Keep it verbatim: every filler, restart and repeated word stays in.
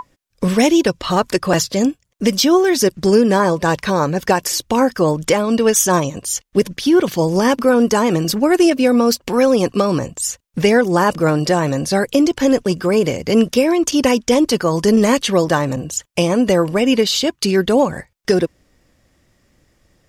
Ready to pop the question? The jewelers at Blue Nile dot com have got sparkle down to a science with beautiful lab-grown diamonds worthy of your most brilliant moments. Their lab-grown diamonds are independently graded and guaranteed identical to natural diamonds, and they're ready to ship to your door. Go to